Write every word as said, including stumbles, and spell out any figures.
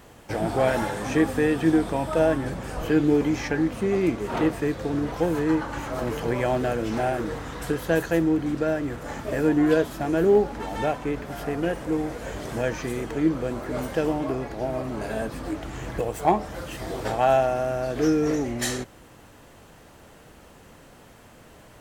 Jean-Gouane, j'ai fait une campagne, ce maudit chalutier, il était fait pour nous crever. Construit en Allemagne, ce sacré maudit bagne est venu à Saint-Malo pour embarquer tous ses matelots. Moi j'ai pris une bonne cuite avant de prendre la suite. Le refrain, sur la rade.